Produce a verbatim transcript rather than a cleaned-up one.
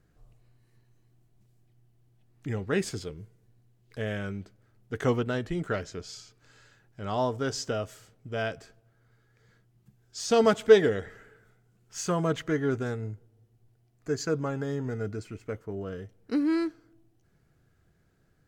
you know, racism and the covid nineteen crisis and all of this stuff that so much bigger, so much bigger than they said my name in a disrespectful way. Mm-hmm.